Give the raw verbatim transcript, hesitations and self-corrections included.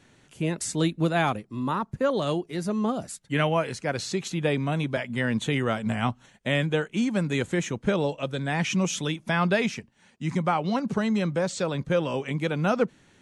Can't sleep without it. MyPillow is a must. You know what? It's got a sixty-day money-back guarantee right now, and they're even the official pillow of the National Sleep Foundation. You can buy one premium best-selling pillow and get another